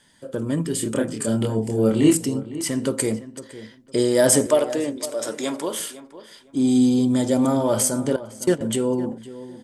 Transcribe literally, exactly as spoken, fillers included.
Actualmente estoy practicando powerlifting. Siento que eh, hace parte de mis pasatiempos y me ha llamado bastante la atención. Yo